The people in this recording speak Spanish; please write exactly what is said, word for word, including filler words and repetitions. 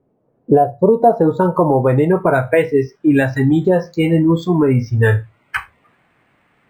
Las frutas se usan como veneno para peces y las semillas tienen uso medicinal.